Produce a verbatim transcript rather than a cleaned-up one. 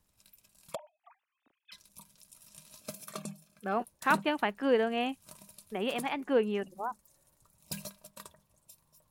Đúng, khóc chứ không phải cười đâu nghe. Nãy giờ em thấy anh cười nhiều rồi đó.